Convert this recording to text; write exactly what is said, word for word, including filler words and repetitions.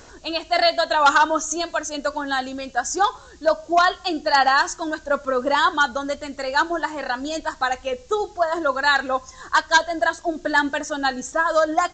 En este reto trabajamos cien por ciento con la alimentación, lo cual entrarás con nuestro programa donde te entregamos las herramientas para que tú puedas lograrlo. Acá tendrás un plan personalizado, la